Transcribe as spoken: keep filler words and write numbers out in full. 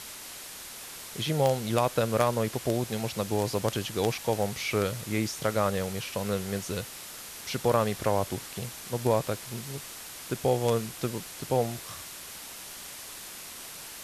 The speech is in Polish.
Zimą i latem, rano i po południu można było zobaczyć gołoszkową przy jej straganie umieszczonym między przyporami prałatówki. No była tak typowo, typ, typową